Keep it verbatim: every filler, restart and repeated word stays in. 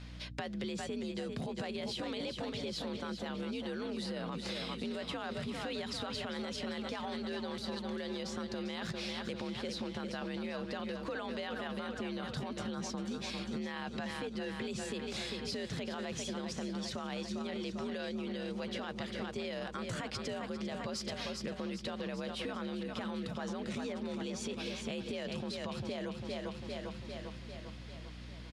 Pas de blessés ni de propagation, mais les pompiers sont intervenus de longues heures. Une voiture a pris feu hier soir sur la nationale quarante-deux dans le sens Boulogne-Saint-Omer. Les pompiers sont intervenus à hauteur de Colembert vers vingt et une heures trente. L'incendie n'a pas fait de blessés. Ce très grave accident samedi soir à Etignolles-les-Boulognes, une voiture a percuté un tracteur rue de la Poste. Le conducteur de la voiture, un homme de quarante-trois ans, grièvement blessé, a été transporté à l'hôpital.